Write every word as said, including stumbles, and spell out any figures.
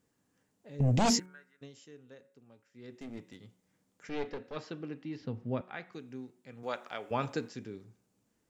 And this imagination led to my creativity, created possibilities of what I could do and what I wanted to do.